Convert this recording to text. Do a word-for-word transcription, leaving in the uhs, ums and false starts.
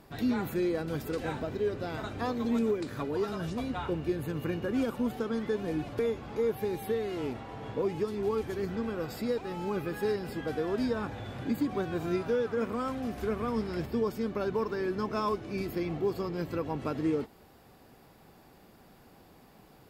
quince a nuestro compatriota Andrew, el hawaiano Smith, con quien se enfrentaría justamente en el P F C. Hoy Johnny Walker es número siete en U F C en su categoría. Y sí, pues necesitó de tres rounds, tres rounds donde estuvo siempre al borde del knockout y se impuso nuestro compatriota.